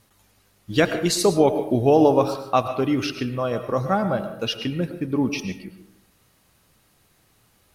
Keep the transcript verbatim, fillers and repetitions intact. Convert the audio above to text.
Як і совок у головах авторів шкільної програми та шкільних підручників.